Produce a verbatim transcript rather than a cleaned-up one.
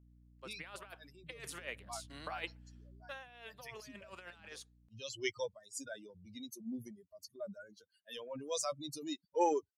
Let's he, be honest about it. It's Vegas, right? Uh, Orlando, they're not as... You just wake up and you see that you're beginning to move in a particular direction and you're wondering what's happening to me. Oh,